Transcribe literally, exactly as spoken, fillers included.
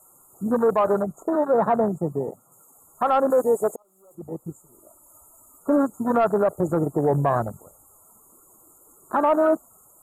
이름을 바르는 최후의 하나님에게 하나님에 대해서 이해하지 못했습니다. 그래서 죽은 아들 앞에서 그렇게 원망하는 거예요. 하나님의